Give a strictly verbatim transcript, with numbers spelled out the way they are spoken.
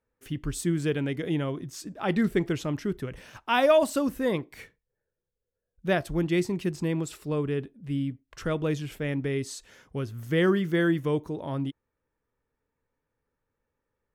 if he pursues it and they go, you know, it's, I do think there's some truth to it. I also think that when Jason Kidd's name was floated, the Trailblazers fan base was very, very vocal on the